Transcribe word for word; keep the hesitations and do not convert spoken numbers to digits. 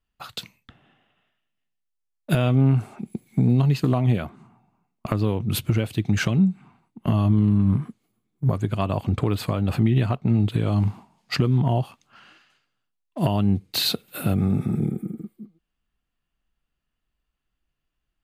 acht. Ähm, noch nicht so lange her. Also das beschäftigt mich schon, ähm, weil wir gerade auch einen Todesfall in der Familie hatten, sehr schlimm auch. Und ähm,